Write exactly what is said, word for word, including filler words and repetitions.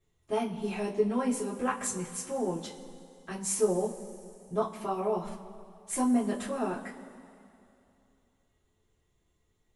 Then he heard the noise of a blacksmith's forge, and saw, not far off, some men at work.